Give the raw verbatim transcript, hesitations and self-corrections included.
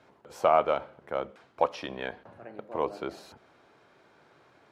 sada kad počinje proces